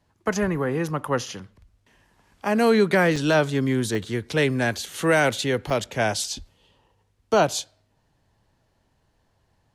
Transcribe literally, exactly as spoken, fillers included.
But anyway, here's my question. I know you guys love your music. You claim that throughout your podcast. But